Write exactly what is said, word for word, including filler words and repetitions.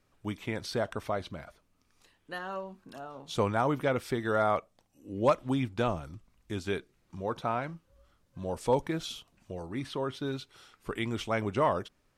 we can't sacrifice math. No, no. So now we've got to figure out what we've done. Is it more time, more focus, more resources for English language arts?